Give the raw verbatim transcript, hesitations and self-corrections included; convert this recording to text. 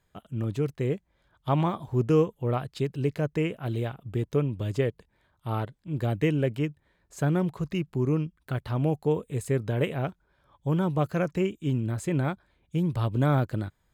ᱱᱚᱡᱚᱨᱛᱮ, ᱟᱢᱟᱜ ᱦᱩᱫᱟᱹ ᱚᱲᱟᱜ ᱪᱮᱫ ᱞᱮᱠᱟᱛᱮ ᱟᱞᱮᱭᱟᱜ ᱵᱮᱛᱚᱱ ᱵᱟᱡᱮᱴ ᱟᱨ ᱜᱟᱫᱮᱞ ᱞᱟᱹᱜᱤᱫ ᱥᱟᱱᱟᱢ ᱠᱷᱩᱛᱤ ᱯᱩᱨᱩᱱ ᱠᱟᱴᱷᱟᱢᱳ ᱠᱚ ᱮᱥᱮᱨ ᱫᱟᱲᱮᱭᱟᱜᱼᱟ ᱚᱱᱟ ᱵᱟᱠᱷᱨᱟᱛᱮ ᱤᱧ ᱱᱟᱥᱮᱱᱟᱜ ᱤᱧ ᱵᱷᱟᱵᱽᱱᱟ ᱟᱠᱟᱱᱟ ᱾